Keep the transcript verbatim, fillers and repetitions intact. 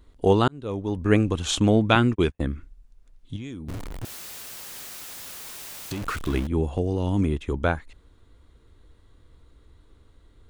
Orlando will bring but a small band with him. You, secretly your whole army at your back.